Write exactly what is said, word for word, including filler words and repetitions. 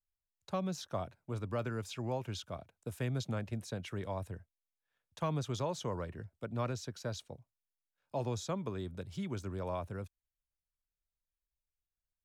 Thomas Scott was the brother of Sir Walter Scott, the famous nineteenth century author. Thomas was also a writer, but not as successful, although some believed that he was the real author of